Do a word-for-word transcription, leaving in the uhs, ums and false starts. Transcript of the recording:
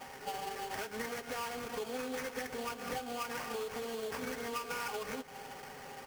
كذبت عنكم الملكة والدم ولحم الخنزير وما أهل